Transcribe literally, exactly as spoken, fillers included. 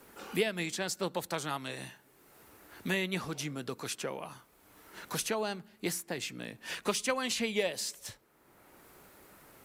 Wiemy i często powtarzamy, my nie chodzimy do kościoła. Kościołem jesteśmy. Kościołem się jest.